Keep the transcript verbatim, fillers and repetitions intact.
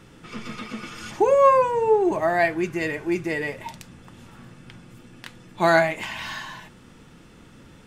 Whoo! All right, we did it. We did it. All right.